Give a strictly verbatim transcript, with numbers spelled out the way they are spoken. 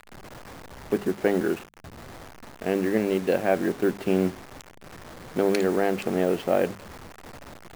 with your fingers. And you're going to need to have your thirteen millimeter wrench on the other side.